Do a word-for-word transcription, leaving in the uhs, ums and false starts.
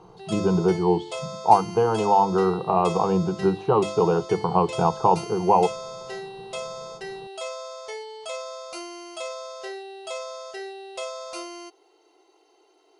these individuals aren't there any longer. Uh, I mean, the, the show's still there. It's different hosts now. It's called, well...